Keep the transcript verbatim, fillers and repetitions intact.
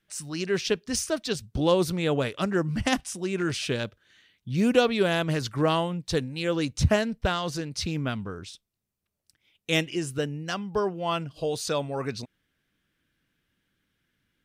leadership, this stuff just blows me away. Under Matt's leadership, U W M has grown to nearly ten thousand team members and is the number one wholesale mortgage